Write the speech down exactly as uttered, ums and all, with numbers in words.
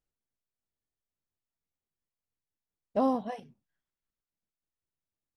ああ、はい。